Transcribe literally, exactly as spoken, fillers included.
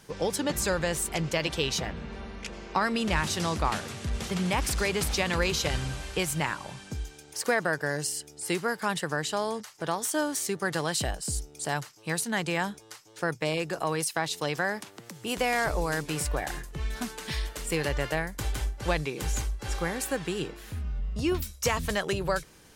ultimate service and dedication. Army National Guard. The next greatest generation is now. Square burgers, super controversial, but also super delicious. So here's an idea. For big, always fresh flavor, be there or be square. See what I did there? Wendy's. Square's the beef. You've definitely worked